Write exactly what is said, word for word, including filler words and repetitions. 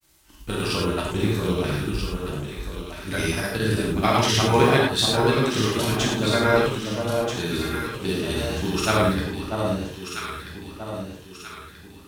Pero sobre la política del país, sobre la política del país. En realidad, es decir, vamos a saborear, saborear que los ochenta ganados, gustaban, gustaban, gustaban.